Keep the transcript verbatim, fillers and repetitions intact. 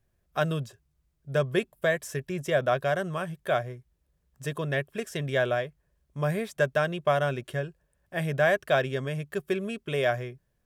Anuj the big fat city जे अदाकारनि मां हिकु आहे, जेको नेटफ्लिक्स इंडिया लाइ महेश दत्तानी पारां लिखियलु ऐं हिदायतकारीअ में हिकु फ़िल्मी प्ले आहे।